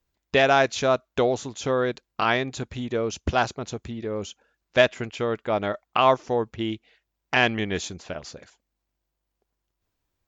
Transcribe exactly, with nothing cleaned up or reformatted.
dead-eyed shot, dorsal turret, ion torpedoes, plasma torpedoes, veteran turret gunner, R four P, and munitions failsafe.